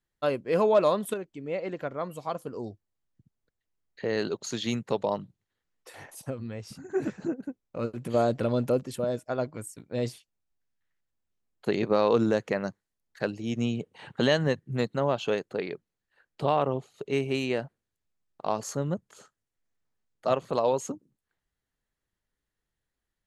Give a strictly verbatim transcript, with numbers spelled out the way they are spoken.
طيب ايه هو العنصر الكيميائي اللي كان رمزه حرف الاو؟ آه، الاكسجين طبعا. طب ماشي. قلت بقى طالما انت قلت شويه اسالك، بس ماشي. طيب اقول لك انا، خليني خلينا نت- نتنوع شوية. طيب تعرف ايه هي عاصمة تعرف العواصم؟